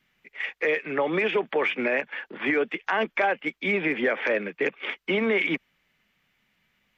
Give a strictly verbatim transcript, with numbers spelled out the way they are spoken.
Ε, νομίζω πως ναι, διότι αν κάτι ήδη διαφαίνεται είναι η